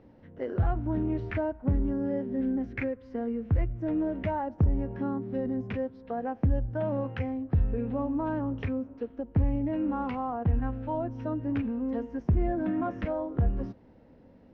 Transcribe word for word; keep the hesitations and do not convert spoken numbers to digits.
They love when you're stuck, when you live in the script. Sell you victimhood vibes till your confidence dips. But I flipped the whole game, rewrote my own truth. Took the pain in my heart and I forged something new. Test the steel in my soul, let the